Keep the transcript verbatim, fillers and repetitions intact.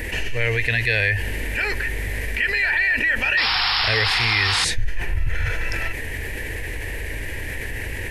Where are we gonna go? Duke, give me a hand here, buddy! I refuse.